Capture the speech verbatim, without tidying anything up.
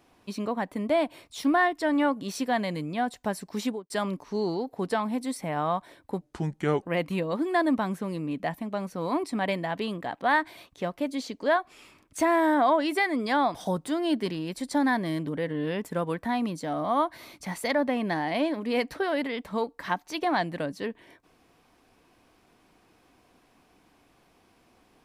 이신 것 같은데 주말 저녁 이 시간에는요. 주파수 구십오 점 구 고정해주세요. 고품격 라디오 흥나는 방송입니다. 생방송 주말엔 나비인가봐 기억해주시고요. 자, 어, 이제는요, 버둥이들이 추천하는 노래를 들어볼 타임이죠. 자, 세러데이 나잇, 우리의 토요일을 더욱 값지게 만들어줄